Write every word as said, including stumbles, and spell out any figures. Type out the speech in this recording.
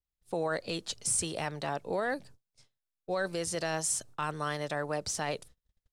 for H C M dot org, or visit us online at our website,